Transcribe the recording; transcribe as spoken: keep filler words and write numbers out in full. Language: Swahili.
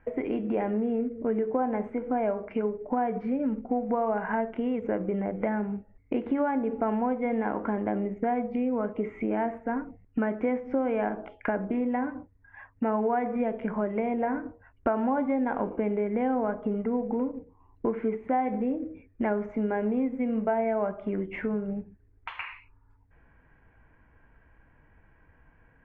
Idi Amin ulikuwa na sifa ya ukiukwaji mkubwa wa haki za binadamu, ikiwa ni pamoja na ukandamizaji wa kisiasa, mateso ya kikabila, mauaji ya kiholela, pamoja na upendeleo wa kindugu, ufisadi na usimamizi mbaya wa kiuchumi.